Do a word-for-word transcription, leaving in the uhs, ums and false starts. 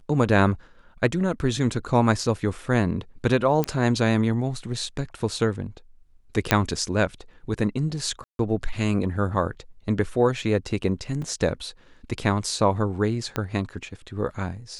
"Oh, madame, I do not presume to call myself your friend, but at all times I am your most respectful servant." The Countess left with an indescribable pang in her heart, and before she had taken ten steps, the Count saw her raise her handkerchief to her eyes.